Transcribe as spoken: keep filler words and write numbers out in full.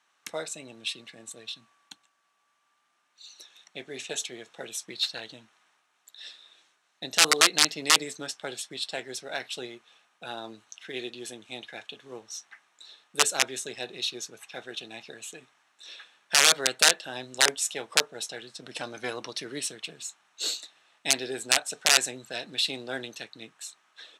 Parsing and machine translation. A brief history of part-of-speech tagging. Until the late nineteen eighties, most part-of-speech taggers were actually um, created using handcrafted rules. This obviously had issues with coverage and accuracy. However, at that time, large-scale corpora started to become available to researchers. And it is not surprising that machine learning techniques,